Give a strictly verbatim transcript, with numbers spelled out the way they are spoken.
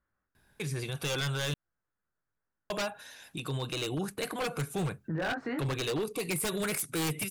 Si no estoy hablando de ropa y como que le gusta, es como los perfumes. Ya, sí. Como que le gusta que sea como un experiencia